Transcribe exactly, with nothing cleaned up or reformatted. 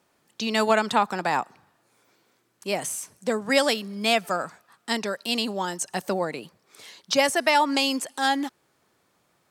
Do you know what I'm talking about? Yes, they're really never under anyone's authority. Jezebel means un